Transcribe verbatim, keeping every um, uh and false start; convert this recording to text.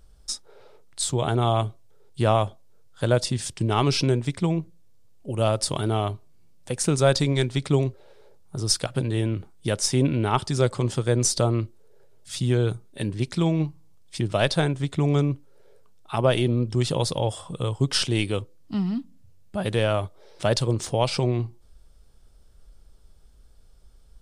zu einer ja relativ dynamischen Entwicklung oder zu einer wechselseitigen Entwicklung. Also es gab in den Jahrzehnten nach dieser Konferenz dann viel Entwicklung, viel Weiterentwicklungen, aber eben durchaus auch äh, Rückschläge mhm. bei der weiteren Forschung